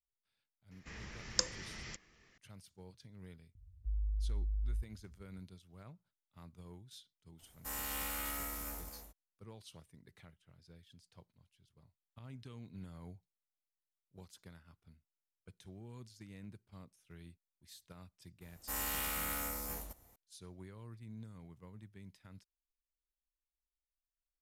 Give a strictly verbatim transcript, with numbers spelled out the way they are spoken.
And just transporting, really. So the things that Vernon does well are those, those fantastic bits, but also I think the characterization's top-notch as well. I don't know what's going to happen, but towards the end of part three, we start to get... So we already know, we've already been tantalized.